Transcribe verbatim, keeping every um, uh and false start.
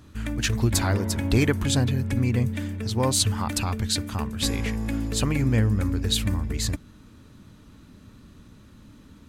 which includes highlights of data presented at the meeting, as well as some hot topics of conversation. Some of you may remember this from our recent